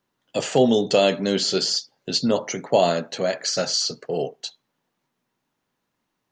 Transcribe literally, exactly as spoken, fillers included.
A formal diagnosis is not required to access support.